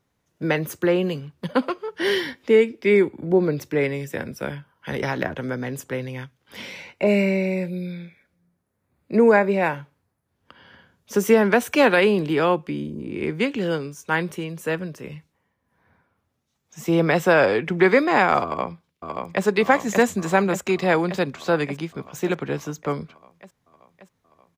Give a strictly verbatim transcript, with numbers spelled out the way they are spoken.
mansplaining. det er ikke, det er womansplaining, siger han så. Jeg har lært om, hvad mansplaining er. Øh, nu er vi her. Så siger han, hvad sker der egentlig op i virkelighedens nitten halvtreds? Så siger jeg, altså, du bliver ved med at... Og, altså, det er faktisk næsten det samme, der er sket her, undtagen du stadigvæk er gift med Priscilla på det tidspunkt.